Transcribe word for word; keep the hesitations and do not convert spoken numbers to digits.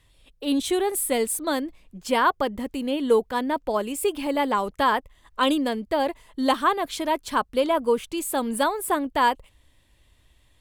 Insurance salesman ज्या पद्धतीने लोकांना पॉलिसी घ्यायला लावतात आणि नंतर लहान अक्षरात छापलेल्या गोष्टी समजावून सांगतात.